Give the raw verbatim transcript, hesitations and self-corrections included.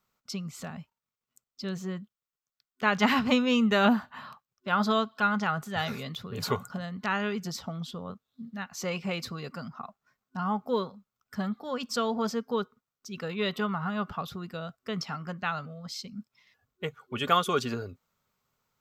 竞赛，就是大家拼命的，比方说刚刚讲的自然语言处理好，可能大家就一直冲说那谁可以处理的更好，然后过可能过一周或是过几个月就马上又跑出一个更强更大的模型。欸、我觉得刚刚说的其实很